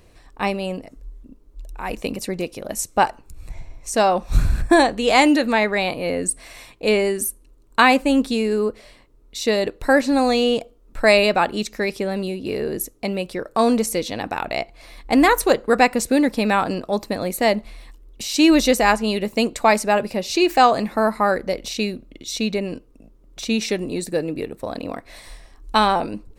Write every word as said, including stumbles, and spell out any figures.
I mean, I think it's ridiculous. But so the end of my rant is, is I think you should personally pray about each curriculum you use and make your own decision about it. And that's what Rebecca Spooner came out and ultimately said. She was just asking you to think twice about it because she felt in her heart that she she didn't she shouldn't use Good and Beautiful anymore. Um,